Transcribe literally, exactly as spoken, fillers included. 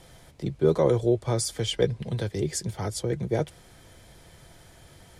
Die Bürger Europas verschwenden unterwegs in Fahrzeugen Wert